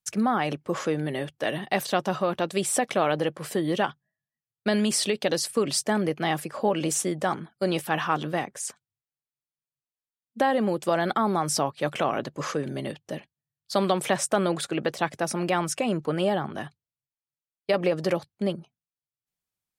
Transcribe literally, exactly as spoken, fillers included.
mile på sju minuter efter att ha hört att vissa klarade det på fyra, men misslyckades fullständigt när jag fick håll i sidan, ungefär halvvägs. Däremot var det en annan sak jag klarade på sju minuter, som de flesta nog skulle betrakta som ganska imponerande. Jag blev drottning.